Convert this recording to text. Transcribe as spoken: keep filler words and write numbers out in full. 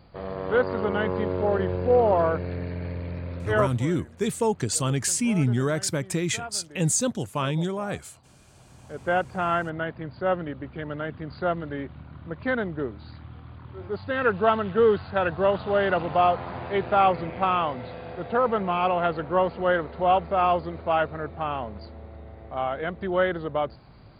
This is a nineteen forty-four Around you, they focus on exceeding your expectations and simplifying your life. At that time, in nineteen seventy, it became a nineteen seventy McKinnon Goose. The standard Grumman Goose had a gross weight of about eight thousand pounds. The turbine model has a gross weight of twelve thousand five hundred pounds. Uh, empty weight is about